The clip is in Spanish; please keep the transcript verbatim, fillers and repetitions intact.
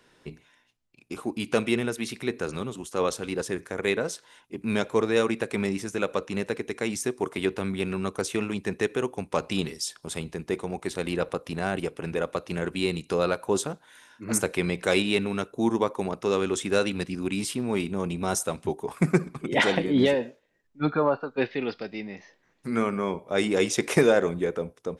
Y, ju- y también en las bicicletas, ¿no? Nos gustaba salir a hacer carreras. Eh, Me acordé ahorita que me dices de la patineta que te caíste, porque yo también en una ocasión lo intenté, pero con patines. O sea, intenté como que salir a patinar y aprender a patinar bien y toda la cosa, Ujú. hasta que me caí en una curva como a toda velocidad y me di durísimo y no, ni más tampoco. Y ya, Salí en y eso. ya nunca más tocaste los patines. No, no, ahí, ahí se quedaron ya tampoco.